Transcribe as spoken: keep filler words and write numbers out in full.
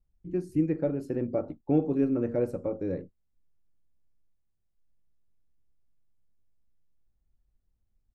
sin dejar de ser empático. ¿Cómo podrías manejar esa parte de ahí?